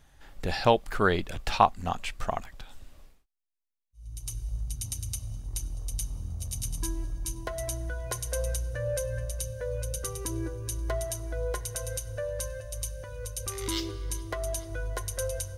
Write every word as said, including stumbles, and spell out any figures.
to help create a top-notch product.